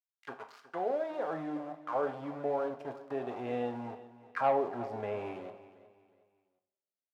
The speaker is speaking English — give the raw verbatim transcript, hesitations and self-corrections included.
to the story, or are you are you more interested in how it was made?